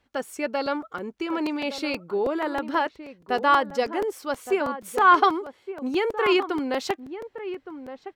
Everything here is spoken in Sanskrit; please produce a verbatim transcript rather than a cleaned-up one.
तस्य दलम् अन्तिमनिमेषे गोल् अलभत् तदा जगन् स्वस्य उत्साहं नियन्त्रयितुं न शक्नोत्।